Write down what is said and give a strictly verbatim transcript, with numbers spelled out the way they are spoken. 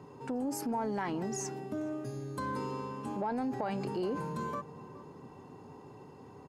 two small lines, one on point A